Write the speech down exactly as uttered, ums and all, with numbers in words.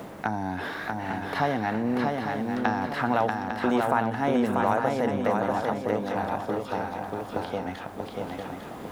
ถ้าอย่างนั้นถ้าอย่างนั้นทางเรารีฟันให้หนึ่งร้อยเปอร์เซ็นต์เต็มเลยครับคุณลูกค้าคุณลูกค้าโอเคไหมครับโอเคไหมครับ